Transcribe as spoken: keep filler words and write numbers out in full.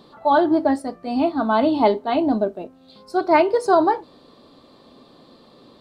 Call भी कर सकते हैं हमारी हेल्पलाइन नंबर पे। So thank you so much.